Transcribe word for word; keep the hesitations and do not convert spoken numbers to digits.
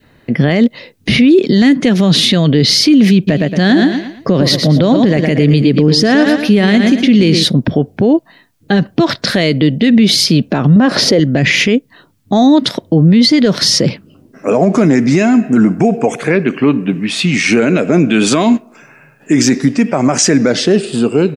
Grelle, puis l'intervention de Sylvie Patin, correspondante de l'Académie des Beaux-Arts, qui a intitulé son propos « Un portrait de Debussy par Marcel Bachet entre au musée d'Orsay ». Alors on connaît bien le beau portrait de Claude Debussy, jeune, à vingt-deux ans, exécuté par Marcel Bachet. Je suis heureux